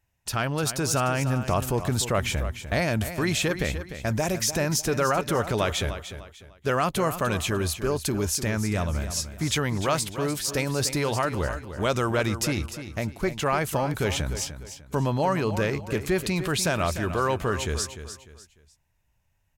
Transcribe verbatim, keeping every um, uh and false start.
Timeless design and thoughtful construction, and free shipping, and that extends to their outdoor collection. Their outdoor furniture is built to withstand the elements, featuring rust-proof stainless steel hardware, weather-ready teak, and quick-dry foam cushions. For Memorial Day, get fifteen percent off your Burrow purchase.